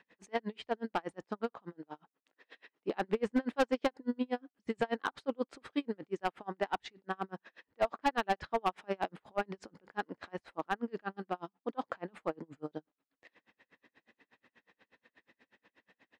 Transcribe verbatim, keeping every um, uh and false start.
sehr nüchternen Beisetzung gekommen war. Die Anwesenden versicherten mir, sie seien absolut zufrieden mit dieser Form der Abschiednahme, der auch keinerlei Trauerfeier im Freundes- und Bekanntenkreis vorangegangen war und auch keine folgen würde.